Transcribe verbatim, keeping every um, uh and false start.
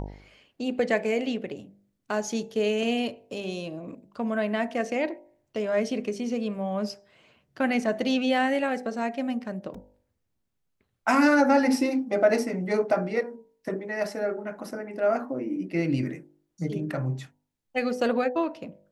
y pues ya quedé libre. Así que, eh, como no hay nada que hacer, te iba a decir que si seguimos con esa trivia de la vez pasada que me encantó. Ah, dale, sí, me parece. Yo también terminé de hacer algunas cosas de mi trabajo y, y quedé libre. Me Sí. tinca mucho. ¿Te gustó el juego o qué?